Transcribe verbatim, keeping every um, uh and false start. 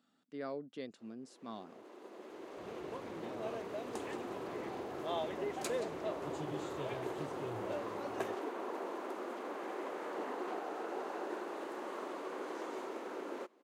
The old gentleman smiled.